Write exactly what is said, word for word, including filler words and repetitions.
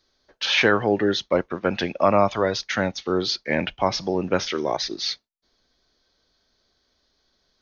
shareholders by preventing unauthorized transfers and possible investor losses.